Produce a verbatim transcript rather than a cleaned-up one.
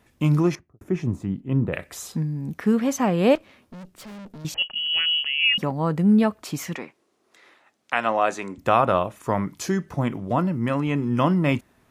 English Proficiency Index. 음, 그 회사의 이천이십 영어 능력 지수를 Analyzing data from two point one million non-native